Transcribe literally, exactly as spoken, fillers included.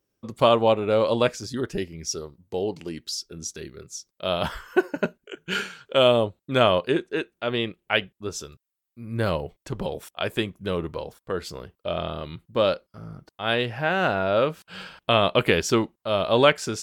The pod wanted to know, Alexis, you were taking some bold leaps and statements. Uh, um, no, it, it, I mean, I, listen, no to both. I think no to both, personally. Um, but uh, I have, uh, okay, so uh, Alexis